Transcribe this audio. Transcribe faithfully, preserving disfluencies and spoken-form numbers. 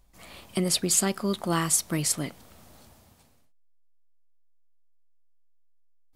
and this recycled glass bracelet.